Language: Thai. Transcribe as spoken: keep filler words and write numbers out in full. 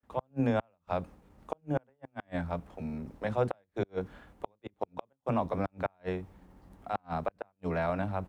ก้อนเนื้อเหรอครับ ก้อนเนื้อได้ยังไงอะครับ? ผมไม่เข้าใจ คือปกติผมก็เป็นคนออกกำลังกาย อ่า ประจำอยู่แล้วนะครับ